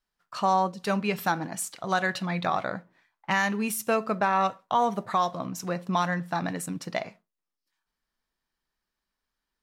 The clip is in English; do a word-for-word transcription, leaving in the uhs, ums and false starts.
called Don't Be a Feminist, A Letter to My Daughter. And we spoke about all of the problems with modern feminism today.